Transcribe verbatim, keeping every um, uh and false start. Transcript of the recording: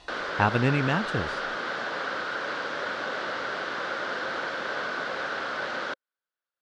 Having any matches?